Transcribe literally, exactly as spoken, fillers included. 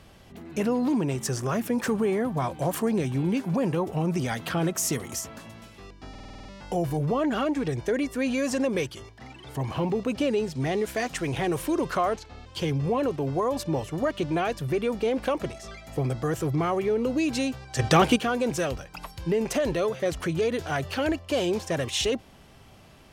It illuminates his life and career while offering a unique window on the iconic series. Over one hundred thirty-three years in the making, from humble beginnings manufacturing Hanafuda cards came one of the world's most recognized video game companies. From the birth of Mario and Luigi to Donkey Kong and Zelda, Nintendo has created iconic games that have shaped